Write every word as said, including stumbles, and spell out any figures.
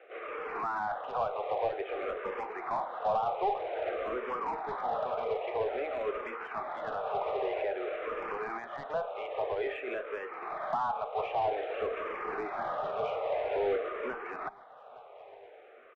Már kihajtott a paradicsomületből Toxika, halászok, ők majd akkor fognak tudni kihozni, ahogy biztosan figyelet fog tudni kerül a hőmérséklet, éjszaka is, illetve egy pár napos árvízusok részletes, hogy ne